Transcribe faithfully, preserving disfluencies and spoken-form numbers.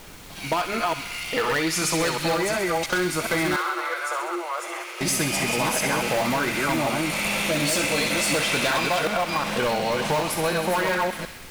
button up. It raises the lid for you. It turns the fan on. These things get a lot of helpful. I'm already here on the line. Then you simply push the down button. It'll close the lid for you.